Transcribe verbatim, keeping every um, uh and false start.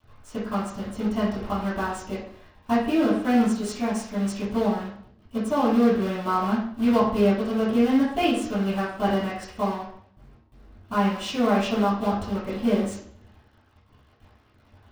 said Constance, intent upon her basket. "I feel a friend's distress for Mister Thorne. It's all your doing, Mamma. You won't be able to look him in the face when we have Fleda next fall." "I am sure I shall not want to look at his."